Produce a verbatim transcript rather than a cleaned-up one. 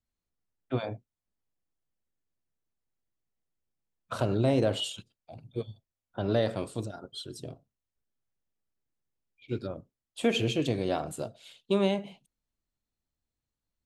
对，很累的事情，对，很累很复杂的事情。是的，确实是这个样子。因为